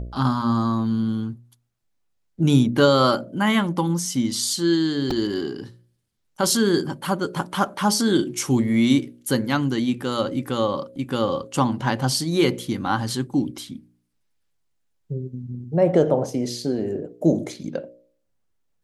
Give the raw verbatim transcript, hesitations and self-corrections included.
嗯，你的那样东西是，它是它的它它它是处于怎样的一个一个一个状态？它是液体吗？还是固体？嗯，那个东西是固体的。